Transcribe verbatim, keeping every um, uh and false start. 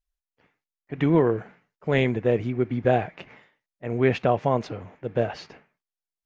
Kaddour claimed that he would be back and wished Alfonso the best.